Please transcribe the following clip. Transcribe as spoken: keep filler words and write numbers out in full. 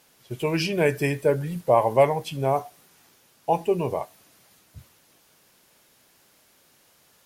Cette origine a été établie par Valentina Antonova.